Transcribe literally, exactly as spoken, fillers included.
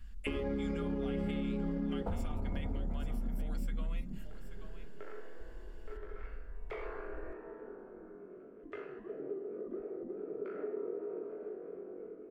and you know, like, hey, Microsoft can make more money from Forza going.